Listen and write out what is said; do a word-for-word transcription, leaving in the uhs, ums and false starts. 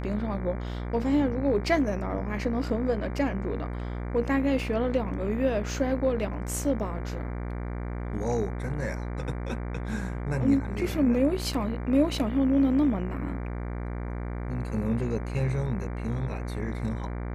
冰上沟，我发现如果我站在那儿的话是能很稳的站住的。我大概学了两个月，摔过两次八支。哇哦，真的呀？那你嗯，就是没有想没有想象中的那么难。那你可能这个天生你的平衡感其实挺好。